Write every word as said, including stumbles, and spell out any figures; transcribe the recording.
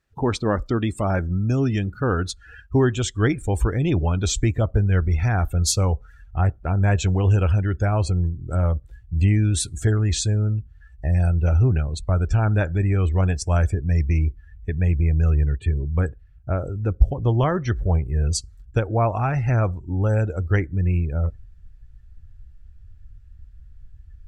Of course, there are thirty-five million Kurds who are just grateful for anyone to speak up in their behalf. And so I, I imagine we'll hit one hundred thousand uh, views fairly soon. And uh, who knows, by the time that video's run its life, it may be it may be a million or two. But uh, the, po- the larger point is that while I have led a great many uh,